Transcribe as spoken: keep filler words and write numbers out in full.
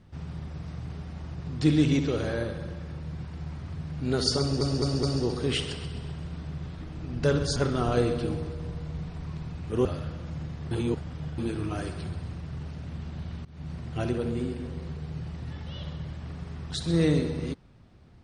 दिल ही तो है न संग वो खिश्त, दर्द सर न आए क्यों, रो नहीं में रुलाए क्यों। गालिबन नहीं है, उसने